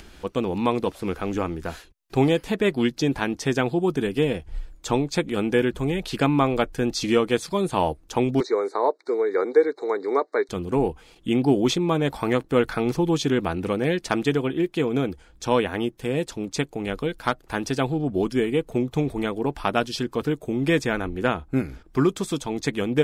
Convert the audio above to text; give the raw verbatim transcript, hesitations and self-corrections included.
어떤 원망도 없음을 강조합니다. 동해 태백 울진 단체장 후보들에게 정책 연대를 통해 기간망 같은 지역의 수건사업, 정부 지원사업 등을 연대를 통한 융합발전으로 인구 오십만의 광역별 강소도시를 만들어낼 잠재력을 일깨우는 저양이태의 정책 공약을 각 단체장 후보 모두에게 공통 공약으로 받아주실 것을 공개 제안합니다. 음. 블루투스 정책 연대